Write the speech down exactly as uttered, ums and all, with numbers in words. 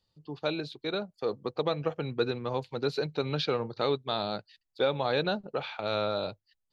وفلس وكده. فطبعا راح من بدل ما هو في مدرسه انترناشونال ومتعود مع فئه معينه، راح